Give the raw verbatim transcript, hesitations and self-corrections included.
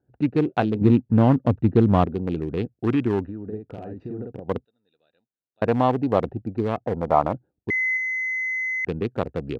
Optical അല്ലെങ്കിൽ non optical മാർഗങ്ങളിലൂടെ ഒരു രോഗിയുടെ കാഴ്ചയുടെ പ്രവർത്തന നിലവാരം പരമാവധി വർദ്ധിപ്പിക്കുക എന്നതാണ് ന്റെ കർത്തവ്യം.